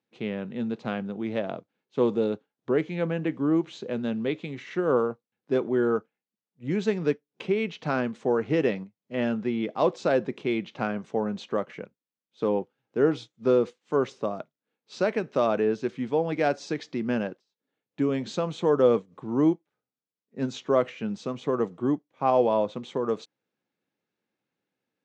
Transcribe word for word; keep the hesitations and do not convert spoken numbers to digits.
can in the time that we have. So the breaking them into groups and then making sure that we're using the cage time for hitting and the outside the cage time for instruction. So there's the first thought. Second thought is, if you've only got sixty minutes, doing some sort of group instruction, some sort of group powwow, some sort of